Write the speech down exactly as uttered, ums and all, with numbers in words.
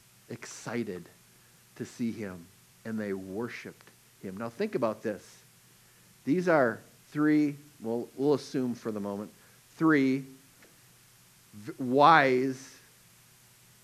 excited to see him, and they worshiped him. Now think about this. These are three, well, we'll assume for the moment, three wise